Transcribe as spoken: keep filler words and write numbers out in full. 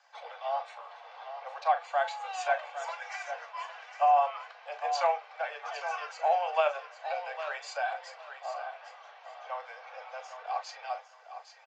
holding on for, you know, we're talking fractions of seconds. Um, and, and so it, it's, it's all eleven that, that creates sats. Uh, you know, and that's obviously not obviously.